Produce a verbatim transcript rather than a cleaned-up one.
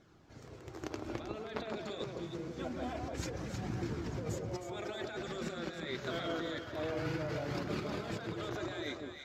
Balla looy tàggatoo Far looy tàggatoo sa gars yi